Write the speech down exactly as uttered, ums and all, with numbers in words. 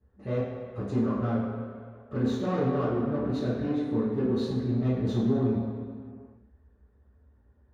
that I do not know. But a starry night would not be so beautiful if it was simply meant as a warning.